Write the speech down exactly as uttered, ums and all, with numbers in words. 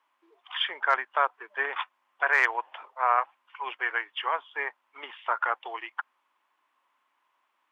și în calitate de preot a slujbei religioase, misa catolică.